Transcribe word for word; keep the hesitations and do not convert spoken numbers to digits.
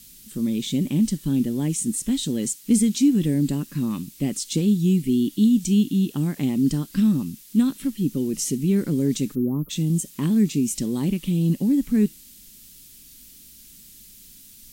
Information and to find a licensed specialist, visit Juvederm dot com. That's J U V E D E R M dot com. Not for people with severe allergic reactions, allergies to lidocaine, or the protein.